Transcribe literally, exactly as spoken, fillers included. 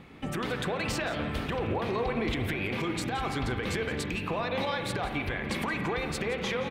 Through the twenty-seventh, your one low admission fee includes thousands of exhibits, equine and livestock events, free grandstand shows,